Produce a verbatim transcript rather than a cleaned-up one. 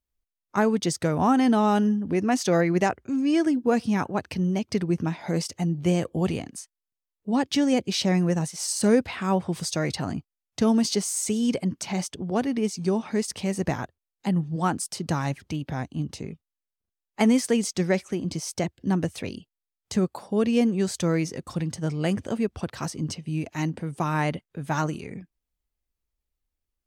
I would just go on and on with my story without really working out what connected with my host and their audience. What Juliet is sharing with us is so powerful for storytelling, to almost just seed and test what it is your host cares about and wants to dive deeper into. And this leads directly into step number three, to accordion your stories according to the length of your podcast interview and provide value.